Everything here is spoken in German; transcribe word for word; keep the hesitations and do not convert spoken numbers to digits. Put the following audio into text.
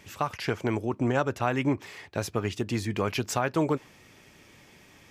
Frachtschiffen im Roten Meer beteiligen. Das berichtet die Süddeutsche Zeitung.